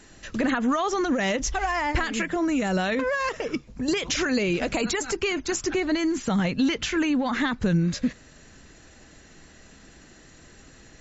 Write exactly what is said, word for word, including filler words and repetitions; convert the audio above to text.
We're going to have Roz on the red, Hooray! Patrick on the yellow. Hooray! Literally, okay, just to give just to give an insight, literally what happened